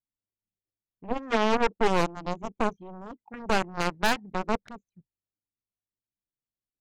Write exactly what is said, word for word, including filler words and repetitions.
L'Union européenne et les États-Unis condamnent la vague de répression.